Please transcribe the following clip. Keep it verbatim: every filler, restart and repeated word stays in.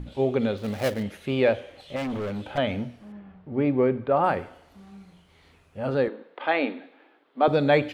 organism having fear, anger and pain, we would die. You know, so pain. Mother Nature